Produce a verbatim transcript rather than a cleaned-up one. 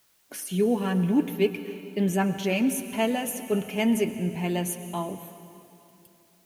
Johann Ludwig im Sankt James Palace und Kensington Palace auf.